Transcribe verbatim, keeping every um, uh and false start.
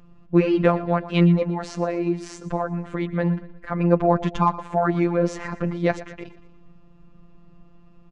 We don't want any more slaves, Barton Friedman, coming aboard to talk for you as happened yesterday.